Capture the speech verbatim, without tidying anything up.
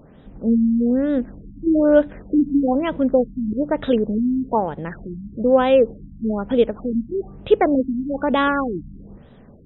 อืมคือจริงๆแล้วเนี่ยคุณจะควรที่จะคลีนหน้าก่อนนะคะด้วยเอ่อผลิตภัณฑ์ที่ที่เป็น Moisturizer ก็ได้